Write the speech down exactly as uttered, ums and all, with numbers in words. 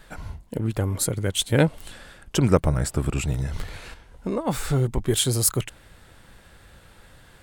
Witam serdecznie. Czym dla Pana jest to wyróżnienie? No, po pierwsze zaskoczenie.